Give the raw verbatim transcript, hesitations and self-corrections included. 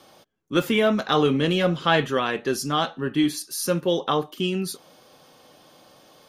Lithium aluminium hydride does not reduce simple alkenes